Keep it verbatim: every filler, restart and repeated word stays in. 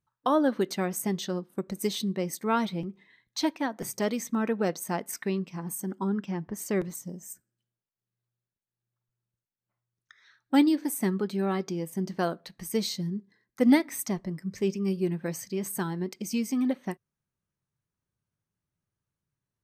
all of which are essential for position-based writing, check out the Study Smarter website screencasts and on-campus services. When you've assembled your ideas and developed a position, the next step in completing a university assignment is using an effective